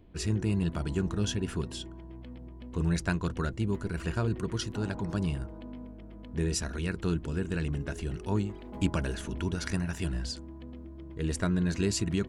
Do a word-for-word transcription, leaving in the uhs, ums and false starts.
presente en el pabellón Grocery Foods, con un stand corporativo que reflejaba el propósito de la compañía, de desarrollar todo el poder de la alimentación hoy y para las futuras generaciones. El stand de Nestlé sirvió